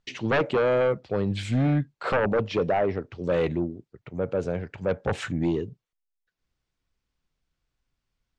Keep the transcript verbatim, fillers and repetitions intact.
je trouvais que, point de vue combat de Jedi, je le trouvais lourd, je le trouvais pesant, je le trouvais pas fluide.